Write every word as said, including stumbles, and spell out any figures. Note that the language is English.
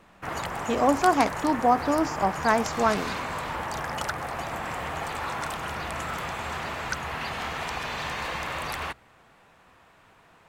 He also had two bottles of rice wine.